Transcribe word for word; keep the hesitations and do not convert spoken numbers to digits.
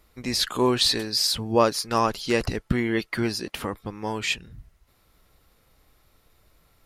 These courses was not yet a prerequisite for promotion.